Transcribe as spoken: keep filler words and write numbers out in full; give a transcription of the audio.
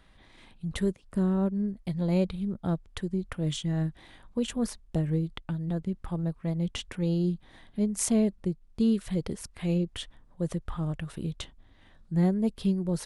into the garden, and led him up to the treasure which was buried under the pomegranate tree, and said the thief had escaped with a part of it. Then the king was